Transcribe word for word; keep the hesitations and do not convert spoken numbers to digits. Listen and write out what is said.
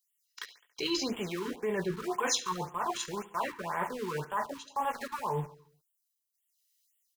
Tiis ynterview binne de brûkers fan it doarpshûs bypraten oer de toekomst fan it gebou.